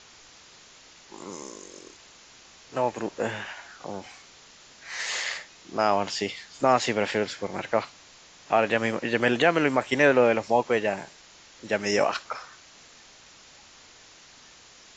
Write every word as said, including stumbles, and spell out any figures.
No, eh, oh. No, bueno, sí. No, sí, prefiero el supermercado. Ahora ya me, ya me, ya me lo imaginé de lo de los mocos y ya, ya me dio asco.